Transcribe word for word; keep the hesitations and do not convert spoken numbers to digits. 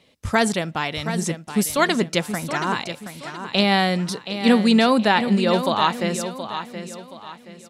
President Biden, President who's, a, who's Biden, sort of a different guy. Of a different guy. And, and, you know, we know that you know, in the Oval Office, the Oval Office